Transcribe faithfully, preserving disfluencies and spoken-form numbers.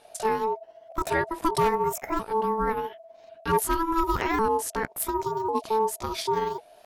time, the top of the dome was quite underwater, and suddenly the island stopped sinking and became stationary.